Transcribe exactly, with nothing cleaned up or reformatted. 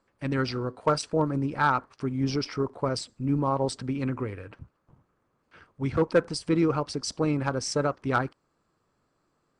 and there's a request form in the app for users to request new models to be integrated. We hope that this video helps explain how to set up the I